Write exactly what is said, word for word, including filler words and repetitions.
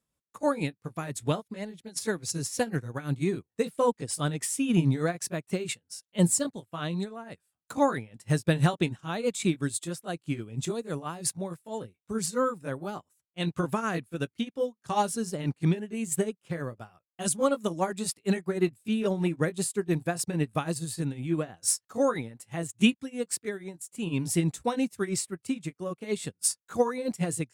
Corient provides wealth management services centered around you. They focus on exceeding your expectations and simplifying your life. Corient has been helping high achievers just like you enjoy their lives more fully, preserve their wealth, and provide for the people, causes, and communities they care about. As one of the largest integrated fee-only registered investment advisors in the U S, Corient has deeply experienced teams in twenty-three strategic locations. Corient has